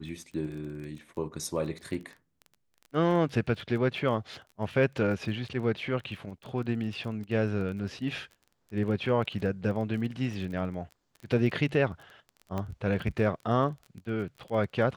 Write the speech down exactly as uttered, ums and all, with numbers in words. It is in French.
Juste le, il faut que ce soit électrique. Non, c'est pas toutes les voitures, hein. En fait, euh, c'est juste les voitures qui font trop d'émissions de gaz euh, nocifs. C'est les voitures qui datent d'avant deux mille dix généralement. Tu as des critères, hein. Tu as la critère un, deux, trois, quatre.